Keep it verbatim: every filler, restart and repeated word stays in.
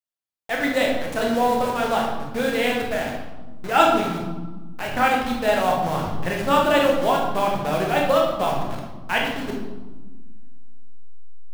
Every day, I tell you all about my life, the good and the bad. The ugly, I kind of keep that offline. And it's not that I don't want to talk about it. I love to talk about it. I just keep it